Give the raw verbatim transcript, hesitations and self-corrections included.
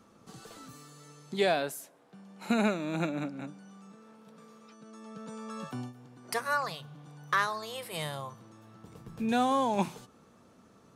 Yes. Darling, I'll leave you. No.